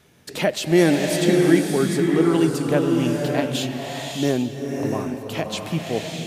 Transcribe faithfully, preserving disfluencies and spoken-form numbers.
Catch men, it's two Greek words that literally together mean catch men alive. Catch people